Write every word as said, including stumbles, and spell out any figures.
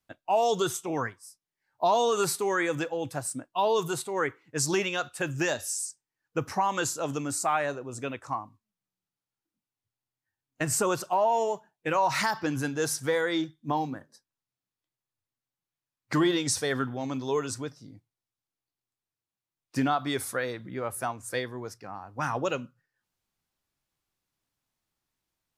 All the stories, all of the story of the Old Testament, all of the story is leading up to this, the promise of the Messiah that was going to come. And so it's all, it all happens in this very moment. Greetings, favored woman, the Lord is with you. Do not be afraid, you have found favor with God. Wow, what a